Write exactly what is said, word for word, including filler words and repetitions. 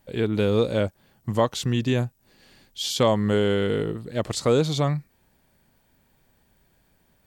er lavet af Vox Media, som øh, er på tredje sæson.